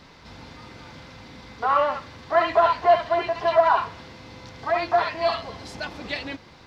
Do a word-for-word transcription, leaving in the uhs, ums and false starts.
No, bring back Death Leader to that. Bring back the stuff for getting him.